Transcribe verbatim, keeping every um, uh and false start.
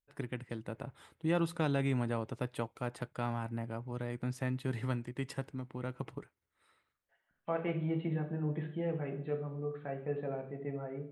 Cricket खेलता था, तो यार उसका अलग ही मजा होता था, चौका छक्का मारने का, पूरा एकदम सेंचुरी बनती थी छत में पूरा का पूरा। और एक ये चीज आपने नोटिस किया है भाई, जब हम लोग साइकिल चलाते थे भाई,